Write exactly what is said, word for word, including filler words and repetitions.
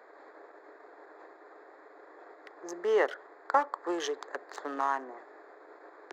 сбер как выжить от цунами